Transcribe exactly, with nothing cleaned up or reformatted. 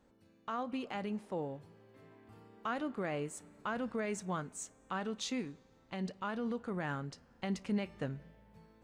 I'll be adding four. Idle graze, idle graze once, idle chew, and idle look around, and connect them.